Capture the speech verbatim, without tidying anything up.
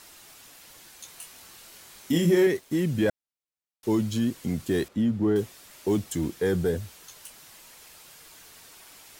Ihe ịbịa ojii nke igwe otu ebe.